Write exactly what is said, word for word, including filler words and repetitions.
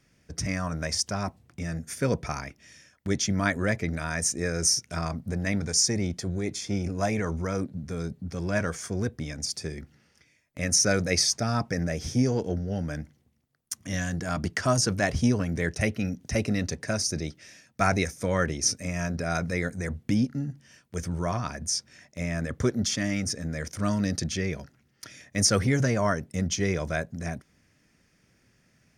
the town and they stop in Philippi, which you might recognize is um, the name of the city to which he later wrote the, the letter Philippians to. And so they stop and they heal a woman. And uh, because of that healing, they're taking, taken into custody by the authorities. And uh, they are, they're beaten with rods, and they're put in chains, and they're thrown into jail. And so here they are in jail, that, that